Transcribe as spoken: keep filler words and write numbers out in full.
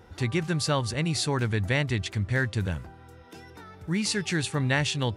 to give themselves any sort of advantage compared to them. Researchers from National